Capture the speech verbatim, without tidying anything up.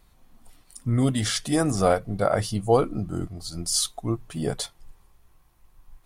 Nur die Stirnseiten der Archivoltenbögen sind skulptiert.